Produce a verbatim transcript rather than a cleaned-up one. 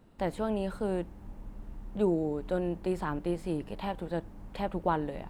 แต่ช่วงนี้คืออยู่จนตีสามตีสี่แทบทุกจะแทบทุกวันเลยอะ